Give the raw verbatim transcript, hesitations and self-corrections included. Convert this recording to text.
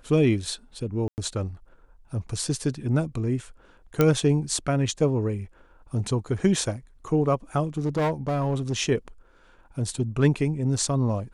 "Slaves," said Wolverstone, and persisted in that belief, cursing Spanish devilry, until Cahusac crawled up out of the dark bowels of the ship and stood blinking in the sunlight.